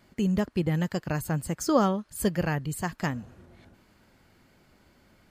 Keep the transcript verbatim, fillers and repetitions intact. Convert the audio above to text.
tindak pidana kekerasan seksual segera disahkan.